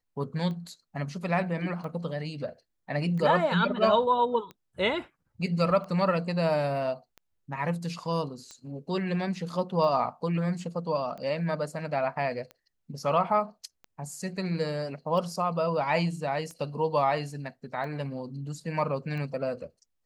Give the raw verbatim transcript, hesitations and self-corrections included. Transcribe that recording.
وتنط. انا بشوف العيال بيعملوا حركات غريبه. انا جيت لا جربت يا عم، ده مره، هو هو ايه. جيت جربت مره كده، ما عرفتش خالص، وكل ما امشي خطوه اقع، كل ما امشي خطوه اقع، يا اما بسند على حاجه. بصراحه حسيت ال- الحوار صعب قوي، عايز عايز تجربه، عايز انك تتعلم وتدوس فيه مره واتنين وتلاته.